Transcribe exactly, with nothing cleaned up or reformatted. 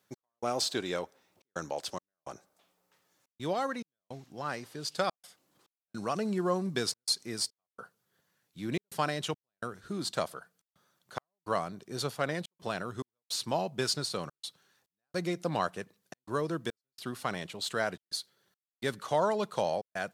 Carlisle studio here in Baltimore, Maryland. You already know life is tough, and running your own business is tougher. You need a financial planner who's tougher. Kyle Grund is a financial planner who helps small business owners navigate the market and grow their business through financial strategies. Give Carl a call at